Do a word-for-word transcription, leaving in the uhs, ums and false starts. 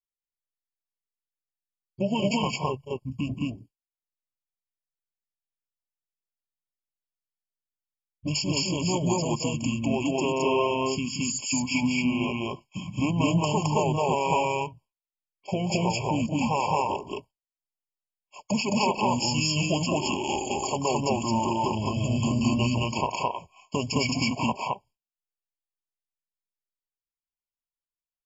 不会这么差，大兵弟弟。没事没事，那我在我这里多一个其实就是人们碰到他，通常会怕的，不是怕恶心或者看到这个很很的那种怕，但就是会怕。